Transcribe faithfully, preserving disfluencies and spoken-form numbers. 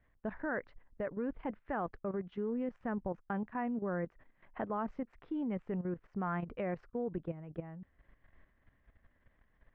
The hurt that Ruth had felt over Julia Semple's unkind words had lost its keenness in Ruth's mind ere school began again.